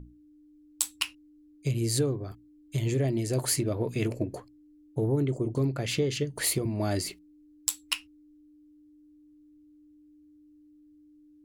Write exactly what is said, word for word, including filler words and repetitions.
Erizooba enjura neeza kusiibaho erikugwa obundi kuruga omu kasheeshe kuhisya omu mwazyo.